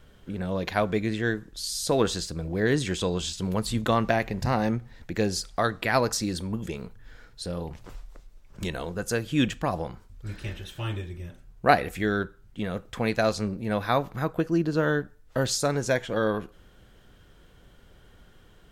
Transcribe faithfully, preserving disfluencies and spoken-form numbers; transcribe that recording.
you know, like how big is your solar system and where is your solar system once you've gone back in time, because our galaxy is moving. So, you know, that's a huge problem. You can't just find it again. Right. If you're, you know, twenty thousand, you know, how, how quickly does our, our sun is actually, or